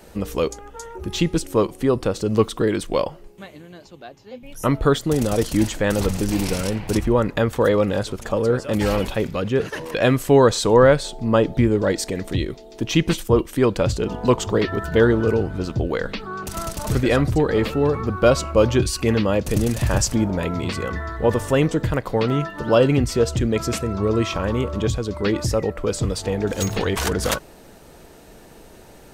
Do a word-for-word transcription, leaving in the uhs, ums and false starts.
on the float. The cheapest float field tested looks great as well. My internet so bad today? I'm personally not a huge fan of a busy design, but if you want an M four A one S with color and you're on a tight budget, the M four Azores might be the right skin for you. The cheapest float field tested looks great with very little visible wear. For the M four A four, the best budget skin in my opinion has to be the magnesium. While the flames are kinda corny, the lighting in C S two makes this thing really shiny and just has a great subtle twist on the standard M four A four design.